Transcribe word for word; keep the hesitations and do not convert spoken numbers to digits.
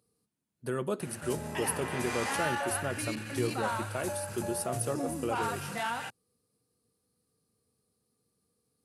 The robotics group was talking about trying to snag some geography types to do some sort of collaboration.